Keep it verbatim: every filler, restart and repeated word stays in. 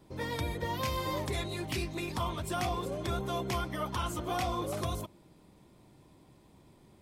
Baby, damn, you keep me on my toes. You're the one girl I suppose. Close